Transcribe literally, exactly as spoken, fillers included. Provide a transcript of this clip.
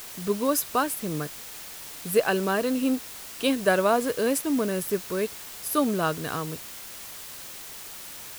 بہٕ گوس پس ہمت ز المارین ہٕنٛدۍ کینٛہہ دروازٕ ٲسۍ نہٕ مناسب پٲٹھۍ سوٚم لاگنہٕ آمٕتۍ۔